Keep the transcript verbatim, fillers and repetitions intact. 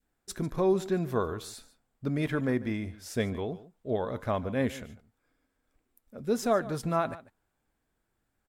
It's composed in verse. The meter may be single or a combination. This art does not